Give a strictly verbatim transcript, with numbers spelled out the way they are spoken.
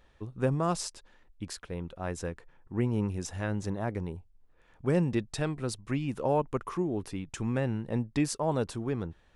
"There must," exclaimed Isaac, wringing his hands in agony. "When did Templars breathe aught but cruelty to men and dishonor to women?"